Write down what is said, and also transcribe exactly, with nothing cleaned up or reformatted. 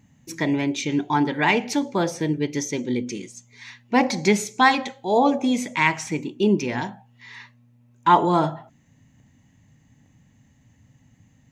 Convention on the Rights of Persons with Disabilities. But despite all these acts in India, our